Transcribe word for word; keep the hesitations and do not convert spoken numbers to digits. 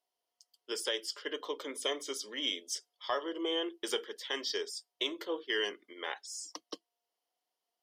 The site's critical consensus reads, Harvard Man is a pretentious, incoherent mess.